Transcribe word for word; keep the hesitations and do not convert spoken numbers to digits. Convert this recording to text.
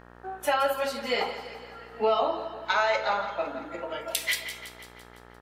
Tell us what you did. Well, I, um, hold on, let me go back.